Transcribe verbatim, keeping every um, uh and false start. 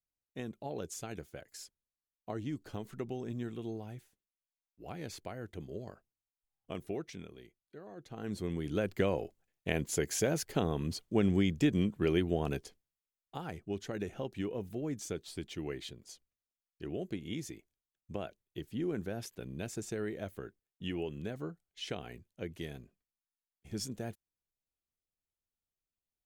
and all its side effects. Are you comfortable in your little life? Why aspire to more? Unfortunately, there are times when we let go, and success comes when we didn't really want it. I will try to help you avoid such situations. It won't be easy, but if you invest the necessary effort, you will never shine again. Isn't that